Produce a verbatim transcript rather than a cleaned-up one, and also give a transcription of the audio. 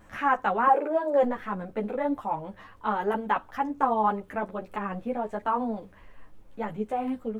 ค่ะแต่ว่าเรื่องเงินนะคะมันเป็นเรื่องของเอ่อลำดับขั้นตอนกระบวนการที่เราจะต้องอย่างที่แจ้งให้คุณผู้